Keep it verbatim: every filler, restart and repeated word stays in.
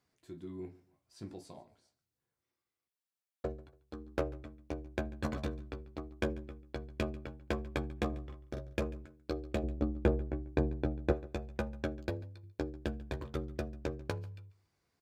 to do simple songs.